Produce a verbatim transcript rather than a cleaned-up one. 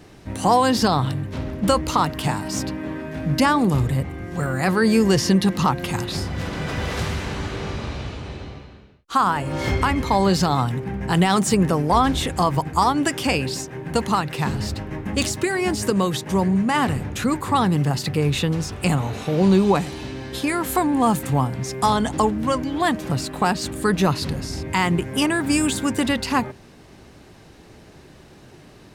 Polish On, the podcast. Download it wherever you listen to podcasts. Hi, I'm Polish On, announcing the launch of On the Case, the podcast. Experience the most dramatic true crime investigations in a whole new way. Hear from loved ones on a relentless quest for justice and interviews with the detectives.